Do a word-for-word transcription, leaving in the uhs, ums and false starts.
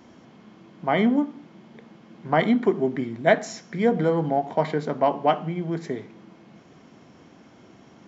my would my input would be let's be a little more cautious about what we will say.